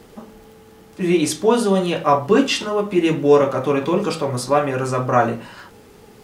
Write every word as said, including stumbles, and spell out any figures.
при использовании обычного перебора, который только что мы с вами разобрали.